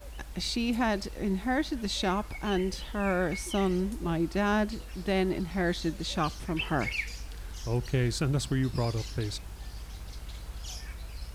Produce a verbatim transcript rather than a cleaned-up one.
she had inherited the shop, and her son, my dad, then inherited the shop from her. Okay, so and that's where you brought up, basically.